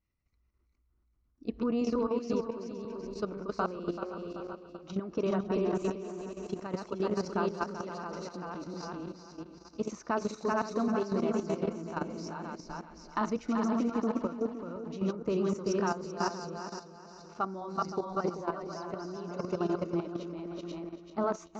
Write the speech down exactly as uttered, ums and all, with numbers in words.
E por isso o princípio sobre o que eu falei, de não querer apenas ficar escolhendo os casos, esses casos curados também merecem ser pensados. As vítimas não têm culpa de não terem esses casos famosos e popularizados pela mídia ou pela internet. Elas